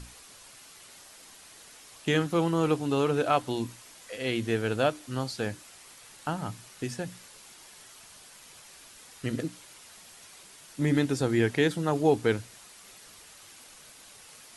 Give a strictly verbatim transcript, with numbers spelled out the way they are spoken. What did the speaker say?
¿Quién fue uno de los fundadores de Apple? Ey, de verdad, no sé. Ah, dice. Mi, men- Mi mente sabía. ¿Qué es una Whopper?